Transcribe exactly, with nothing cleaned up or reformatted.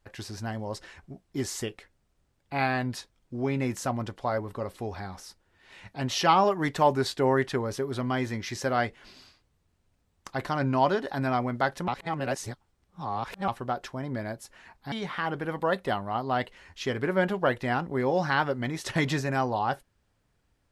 actress's name was, is sick. And we need someone to play. We've got a full house. And Charlotte retold this story to us. It was amazing. She said, I I kind of nodded, and then I went back to my minutes. Oh, for about twenty minutes. And she had a bit of a breakdown, right? Like, she had a bit of a mental breakdown. We all have at many stages in our life.